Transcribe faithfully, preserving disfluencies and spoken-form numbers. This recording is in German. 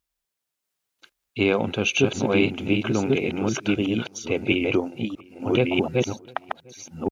Er unterstützt die Entwicklung der Industrie, der Bildung und der Kunst.